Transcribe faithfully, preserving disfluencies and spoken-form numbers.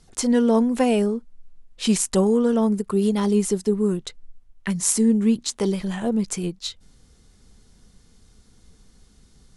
wrapped in a long veil, she stole along the green alleys of the wood, and soon reached the little hermitage.